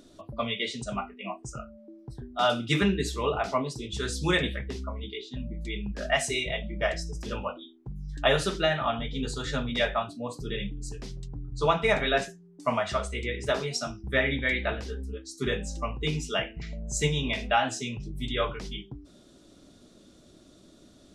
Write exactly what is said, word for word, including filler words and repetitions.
Communications and Marketing Officer. Um, given this role, I promise to ensure smooth and effective communication between the S A and you guys, the student body. I also plan on making the social media accounts more student inclusive. So one thing I've realized from my short stay here is that we have some very, very talented students, from things like singing and dancing to videography.